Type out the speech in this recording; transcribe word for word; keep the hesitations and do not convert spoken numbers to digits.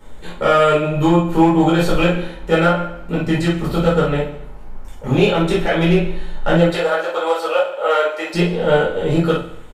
दूध फ्रूट वगैरे सगळे त्यांना त्यांची पूर्तता करणे, मी आमची फॅमिली आणि आमच्या घराचा परिवार सगळं त्यांची हे करतो.